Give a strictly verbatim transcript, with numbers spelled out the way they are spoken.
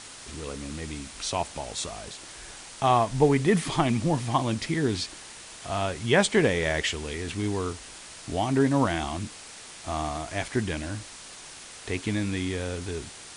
really, I mean, maybe softball size. Uh, but we did find more volunteers uh, yesterday, actually, as we were wandering around uh, after dinner, taking in the uh, the